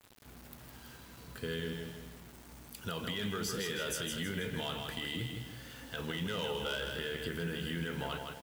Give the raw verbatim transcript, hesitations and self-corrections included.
Okay. Now b inverse A, that's a unit mod P, and we know that uh, given a unit mod